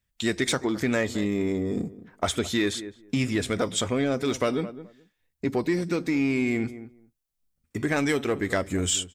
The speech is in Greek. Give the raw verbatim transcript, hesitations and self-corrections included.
και γιατί εξακολουθεί να έχει αστοχίες ίδιες μετά από τόσα χρόνια, αλλά τέλος πάντων υποτίθεται ότι υπήρχαν δύο τρόποι κάποιος